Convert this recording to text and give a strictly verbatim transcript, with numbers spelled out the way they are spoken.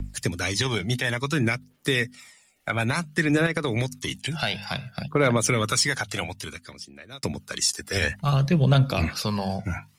くても大丈夫みたいなことになって、まあなってるんじゃないかと思っている。はいはいはい。これはまあそれは私が勝手に思ってるだけかもしれないなと思ったりしてて。ああ、でもなんか、その、うん、